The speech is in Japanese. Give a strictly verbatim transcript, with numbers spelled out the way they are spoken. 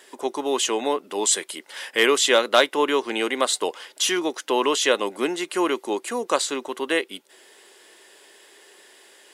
国防相も同席。ロシア大統領府によりますと、中国とロシアの軍事協力を強化することで一致